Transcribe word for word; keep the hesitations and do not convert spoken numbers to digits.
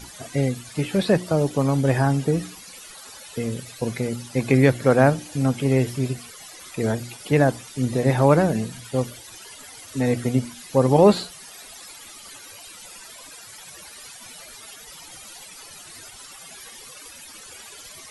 Eh, que yo haya estado con hombres antes, eh, porque he querido explorar, no quiere decir que, que quiera interés ahora. Eh, yo me definí por vos.